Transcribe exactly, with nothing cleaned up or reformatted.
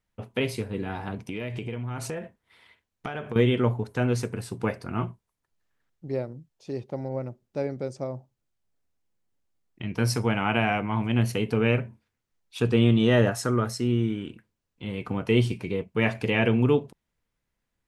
los precios de las actividades que queremos hacer para poder irlo ajustando ese presupuesto, ¿no? Bien, sí, está muy bueno, está bien pensado. Entonces, bueno, ahora más o menos necesito ver, yo tenía una idea de hacerlo así, eh, como te dije, que, que puedas crear un grupo